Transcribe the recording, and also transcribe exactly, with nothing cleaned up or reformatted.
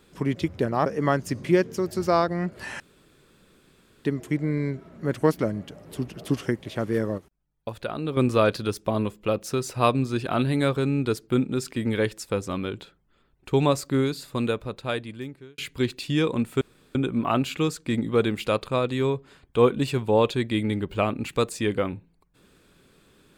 Politik danach emanzipiert sozusagen, dem Frieden mit Russland zuträglicher wäre. Auf der anderen Seite des Bahnhofplatzes haben sich Anhängerinnen des Bündnis gegen Rechts versammelt. Thomas Göß von der Partei Die Linke spricht hier und findet im Anschluss gegenüber dem Stadtradio deutliche Worte gegen den geplanten Spaziergang.